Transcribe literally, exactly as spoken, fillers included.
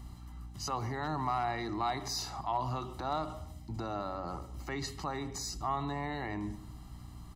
So here are my lights all hooked up, the face plates on there, and